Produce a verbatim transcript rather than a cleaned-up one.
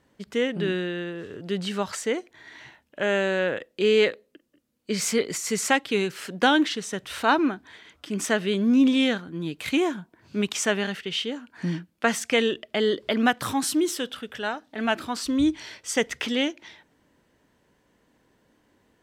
de, mmh. de divorcer. Euh, et et c'est, c'est ça qui est dingue chez cette femme qui ne savait ni lire ni écrire, mais qui savait réfléchir, mmh. parce qu'elle elle, elle m'a transmis ce truc-là, elle m'a transmis cette clé.